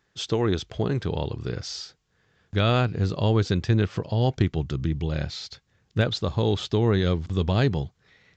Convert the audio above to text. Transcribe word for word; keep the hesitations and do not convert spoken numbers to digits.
story is pointing to all of this. God has always intended for all people to be blessed. That's the whole story of the Bible.